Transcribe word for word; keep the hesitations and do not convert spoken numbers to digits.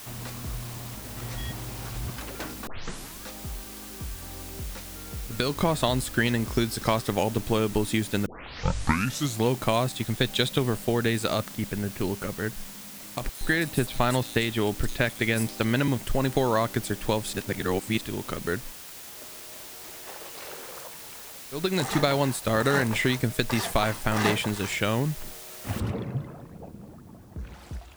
The build cost on screen includes the cost of all deployables used in the base is low cost. You can fit just over four days of upkeep in the tool cupboard. Upgraded to its final stage, it will protect against a minimum of twenty-four rockets or twelve Sith V tool cupboard. Building the two by one starter, ensure you can fit these five foundations as shown.